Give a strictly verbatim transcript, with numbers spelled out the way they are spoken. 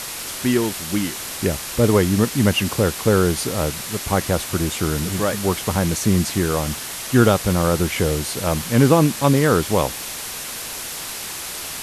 feels weird. Yeah. By the way, you you mentioned Claire. Claire is uh, the podcast producer and right. works behind the scenes here on Geared Up and our other shows, um, and is on, on the air as well.